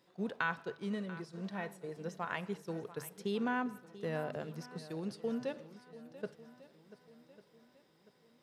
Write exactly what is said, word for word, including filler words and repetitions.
GutachterInnen im Gesundheitswesen. Das war eigentlich so das Thema der ähm, Diskussionsrunde.